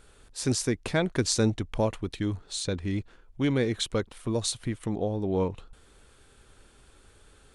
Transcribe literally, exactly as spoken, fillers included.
"Since they can't consent to part with you," said he, "we may expect philosophy from all the world."